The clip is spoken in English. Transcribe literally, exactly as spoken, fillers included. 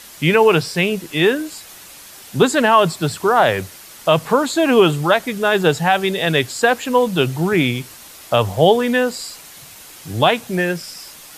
Do you know what a saint is? Listen how it's described. A person who is recognized as having an exceptional degree of holiness, likeness,